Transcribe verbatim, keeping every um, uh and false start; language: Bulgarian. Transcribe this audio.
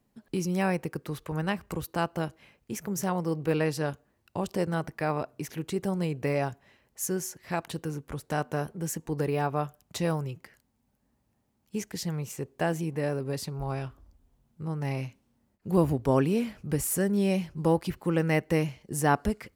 Извинявайте, като споменах простата, искам само да отбележа още една такава изключителна идея с хапчета за простата да се подарява челник. Искаше ми се тази идея да беше моя, но не е. Главоболие, безсъние, болки в коленете, запек,